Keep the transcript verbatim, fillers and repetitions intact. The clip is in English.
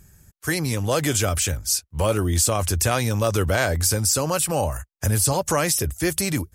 Premium luggage options, buttery soft Italian leather bags, and so much more. And it's all priced at fifty to